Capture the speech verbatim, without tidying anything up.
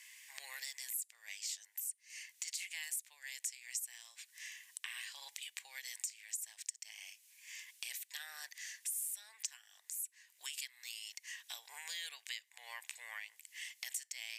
Morning inspirations. Did you guys pour into yourself? I hope you poured into yourself today. If not, sometimes we can need a little bit more pouring. And today,